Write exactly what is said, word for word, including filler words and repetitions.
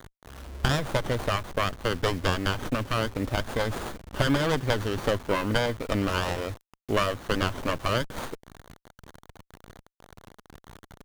I have such a soft spot for Big Bend National Park in Texas, primarily because it was so formative in my love for national parks.